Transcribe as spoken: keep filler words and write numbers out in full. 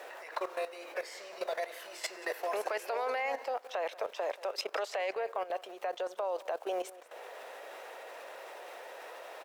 e con dei presidi magari fissi delle forze. In questo momento, certo, certo, si prosegue con l'attività già svolta, quindi